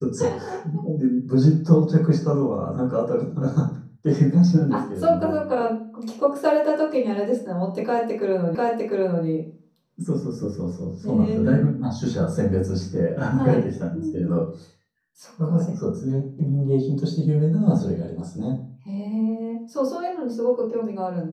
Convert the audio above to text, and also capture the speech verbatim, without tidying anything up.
そうで無事到着したのはなんかあったかなっていう感じなんですけど、あ、そうかそうか、帰国された時にあれですね、持って帰ってくるのに帰ってくるのにそうそうそうそうそうそうなんですよ、えー、だいぶ、まあ、取捨選別して帰ってきたんですけれど、はい、そうか、そうですね、民芸品として有名なのはそれがありますね。へえ、そう、そういうのにすごく興味があるん